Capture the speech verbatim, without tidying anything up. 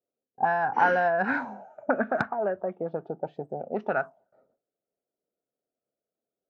ale, ale takie rzeczy też się zdarzają. Jeszcze raz.